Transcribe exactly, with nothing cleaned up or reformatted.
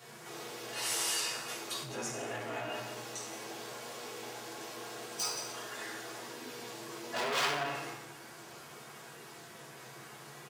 Doesn't really matter.